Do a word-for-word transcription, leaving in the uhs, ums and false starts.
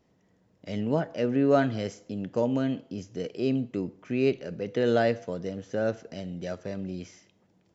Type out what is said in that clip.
and what everyone has in common is the aim to create a better life for themselves and their families